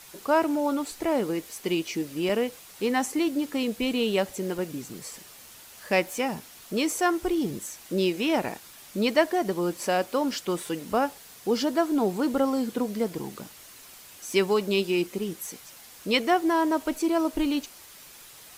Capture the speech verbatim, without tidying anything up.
карму он устраивает встречу Веры и наследника империи яхтенного бизнеса. Хотя ни сам принц, ни Вера не догадываются о том, что судьба уже давно выбрала их друг для друга. Сегодня ей тридцать. Недавно она потеряла приличие